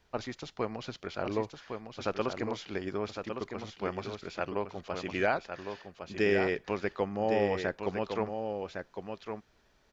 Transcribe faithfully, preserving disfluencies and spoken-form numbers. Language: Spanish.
marxistas podemos expresarlo, podemos o sea, todos los que hemos leído este tipo de cosas podemos expresarlo con facilidad, de, pues de cómo, de, o sea, cómo Trump, o sea, cómo Trump